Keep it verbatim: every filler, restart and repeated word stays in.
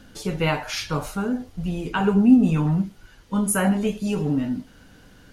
Werkstoffe wie Aluminium und seine Legierungen.